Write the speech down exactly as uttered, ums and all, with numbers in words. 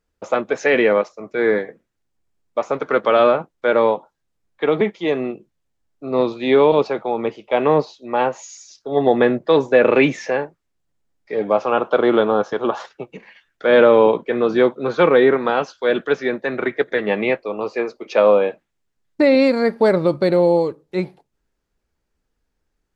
bastante seria, bastante, bastante preparada, pero creo que quien nos dio, o sea, como mexicanos, más como momentos de risa, que va a sonar terrible no decirlo así, pero que nos dio, nos hizo reír más fue el presidente Enrique Peña Nieto, no sé si has escuchado de él. Sí, recuerdo, pero eh,